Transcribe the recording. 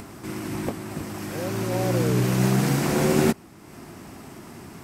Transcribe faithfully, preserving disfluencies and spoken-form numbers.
And water.